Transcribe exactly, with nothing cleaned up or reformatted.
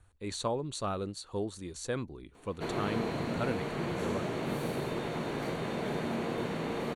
A solemn silence holds the assembly for the time of Karanic.